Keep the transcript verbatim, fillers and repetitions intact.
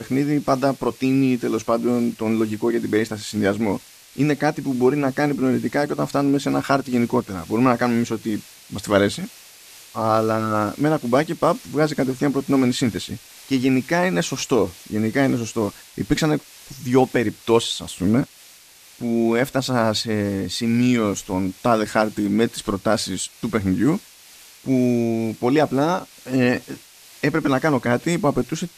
παιχνίδι πάντα προτείνει τέλος πάντων τον λογικό για την περίσταση συνδυασμό. Είναι κάτι που μπορεί να κάνει προαιρετικά και όταν φτάνουμε σε ένα χάρτη γενικότερα. Μπορούμε να κάνουμε εμείς ότι μας τη βαρέσει, αλλά με ένα κουμπάκι παπ βγάζει κατευθείαν προτινόμενη σύνθεση. Και γενικά είναι σωστό. Γενικά είναι σωστό. Υπήρξαν δύο περιπτώσεις, ας πούμε, που έφτασα σε σημείο στον τάδε χάρτη με τις προτάσεις του παιχνιδιού, που πολύ απλά ε, έπρεπε να κάνω κάτι που απαιτούσε